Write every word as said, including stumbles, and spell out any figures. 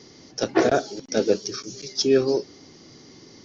Ubutaka butagatifu bw'i Kibeho